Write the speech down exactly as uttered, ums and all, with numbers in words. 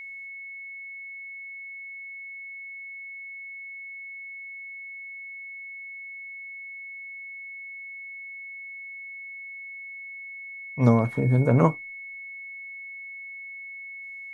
No, definitivamente no.